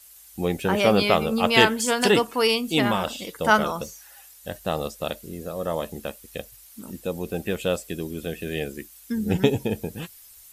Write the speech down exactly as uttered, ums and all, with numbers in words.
moim przemyślanym A ja nie, planem. nie A miałam ty zielonego stryk, pojęcia i masz jak tą Thanos. Kartę. Jak Thanos, tak. I zaorałaś mi taktykę. No. I to był ten pierwszy raz, kiedy ugryzłem się w język. Mm-hmm.